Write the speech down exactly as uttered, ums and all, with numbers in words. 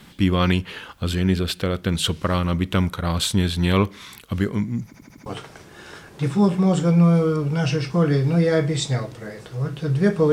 zpívány a ženy zastala ten soprán, aby tam krásně zněl, aby on... Дефолт мозга, ну, в нашей школе, ну, я объяснял про это. Вот две